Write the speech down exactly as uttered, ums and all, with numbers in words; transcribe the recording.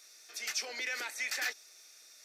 چون میره مسیر